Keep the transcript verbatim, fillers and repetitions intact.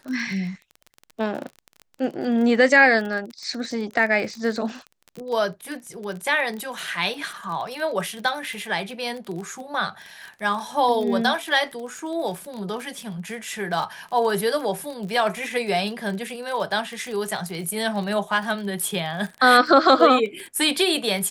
嗯。嗯嗯嗯，你的家人呢？是不是大概也是这种？我就我家人就还好，因为我是当时是来这边读书嘛，然后我嗯当时来读书，我父母都是挺支持的。哦，我觉得我父母比较支持的原因，可能就是因为我当时是有奖学金，然后没有花他们的钱，啊，所以所以这一点。